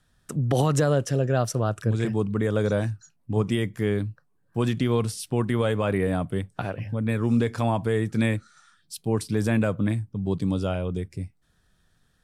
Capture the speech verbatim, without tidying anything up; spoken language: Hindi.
तो बहुत ज़्यादा अच्छा लग रहा है आपसे बात करके। मुझे बहुत बढ़िया लग रहा है, बहुत ही एक पॉजिटिव और स्पोर्टिव वाइब आ रही है यहाँ पे। मैंने रूम देखा वहाँ पे इतने स्पोर्ट्स लेजेंड अपने, तो बहुत ही मज़ा आया वो देख के।